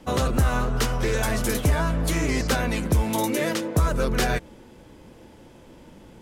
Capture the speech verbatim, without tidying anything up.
Холодна, ты айсберг, я Титаник, думал не подобрять.